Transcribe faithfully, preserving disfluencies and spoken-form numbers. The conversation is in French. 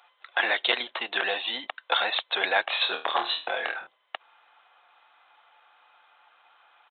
La qualité de la vie reste l'axe principal.